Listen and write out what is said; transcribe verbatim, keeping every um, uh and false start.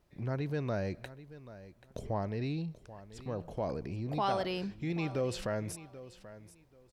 not even like not even like quantity, quantity. It's more of quality. You need quality. That, you need those friends.